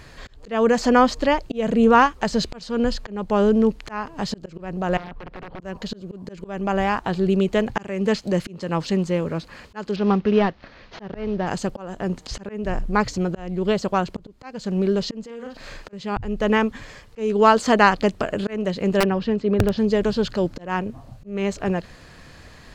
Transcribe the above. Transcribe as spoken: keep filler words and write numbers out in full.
treure-se nostra i arribar a les persones que no poden optar a la del govern balear, perquè recordem que les del govern balear es limiten a rendes de fins a nou-cents euros. Nosaltres hem ampliat la renda, la renda màxima de lloguer a la qual es pot optar, que són mil dos-cents euros, per això entenem que igual serà aquestes rendes entre nou-cents i mil dos-cents euros les que optaran més en aquest.